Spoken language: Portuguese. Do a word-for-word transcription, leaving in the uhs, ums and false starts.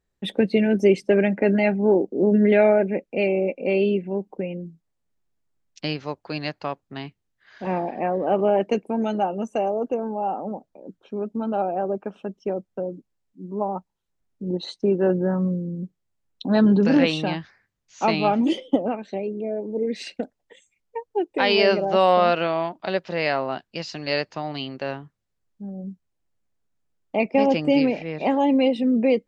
Mas continuo a dizer isto, a Branca de Neve, o o melhor é, é a Evil Queen. A Evil Queen é top, né? Ah, ela, ela até te vou mandar, não sei, ela tem uma, uma vou-te mandar ela com a fatiota de lá, vestida de, hum, mesmo de De bruxa. rainha. Ah, Sim. vamos, a rainha bruxa. Ela tem Ai, uma graça. adoro. Olha para ela. Esta mulher é tão linda. Hum. É que Ai, ela tenho de ir tem, ver. ela é mesmo B